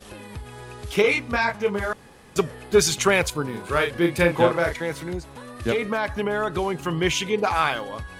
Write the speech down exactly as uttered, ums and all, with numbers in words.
Cade McNamara, this is transfer news, right? Big Ten quarterback yep. transfer news. Yep. Cade McNamara going from Michigan to Iowa.